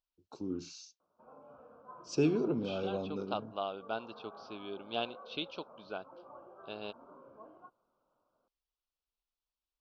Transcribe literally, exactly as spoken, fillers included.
Kuş. Seviyorum ya Kuşlar çok hayvanları. tatlı abi. Ben de çok seviyorum. Yani şey çok güzel. Ee,